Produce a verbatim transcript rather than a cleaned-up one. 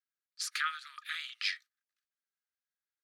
Skeletal age.